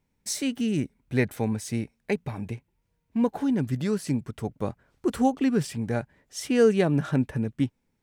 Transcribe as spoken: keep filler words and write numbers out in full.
ꯁꯤꯒꯤ ꯄ꯭ꯂꯦꯠꯐꯣꯔꯝ ꯑꯁꯤ ꯑꯩ ꯄꯥꯝꯗꯦ꯫ ꯃꯈꯣꯏꯅ ꯚꯤꯗꯤꯑꯣꯁꯤꯡ ꯄꯨꯊꯣꯛꯄ ꯄꯨꯊꯣꯛꯂꯤꯕꯁꯤꯡꯗ ꯁꯦꯜ ꯌꯥꯝꯅ ꯍꯟꯊꯅ ꯄꯤ꯫